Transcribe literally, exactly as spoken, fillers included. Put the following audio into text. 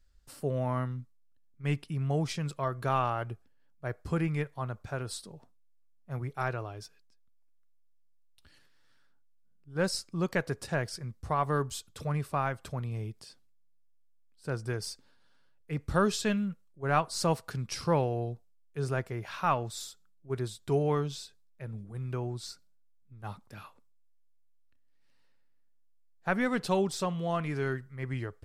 form, make emotions our God by putting it on a pedestal, and we idolize it. Let's look at the text in Proverbs twenty-five twenty-eight. It says this: a person without self-control is like a house with its doors and windows knocked out. Have you ever told someone, either maybe your